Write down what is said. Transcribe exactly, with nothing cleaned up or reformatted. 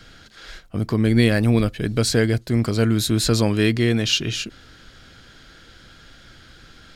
amikor még néhány hónapja itt beszélgettünk az előző szezon végén, és, és